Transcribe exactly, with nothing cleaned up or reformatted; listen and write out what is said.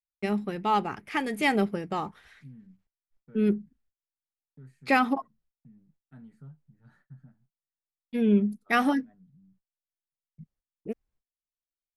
点回报吧，看得见的回报。嗯，对，嗯，就是然后嗯，那你说你说，嗯，然后好，那你嗯